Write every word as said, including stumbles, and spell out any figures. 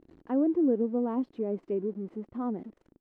I went to Littleville last year. I stayed with Missus Thomas.